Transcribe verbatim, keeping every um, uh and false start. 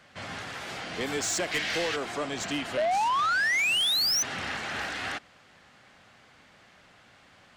in this second quarter from his defense.